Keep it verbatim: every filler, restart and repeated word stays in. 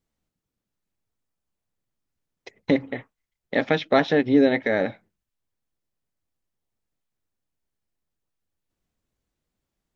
É, faz parte da vida, né, cara?